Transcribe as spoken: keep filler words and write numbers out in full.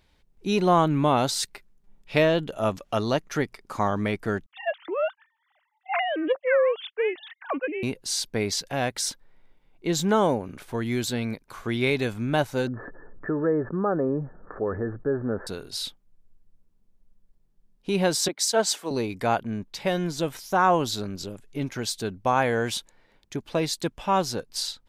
Elon Musk, head of electric car maker and aerospace company SpaceX, is known for using creative methods to raise money for his businesses. He has successfully gotten tens of thousands of interested buyers to place deposits